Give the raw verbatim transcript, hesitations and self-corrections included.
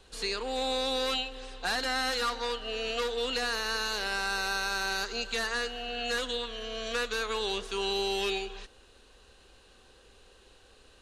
ألا يظن أولئك أنهم مبعوثون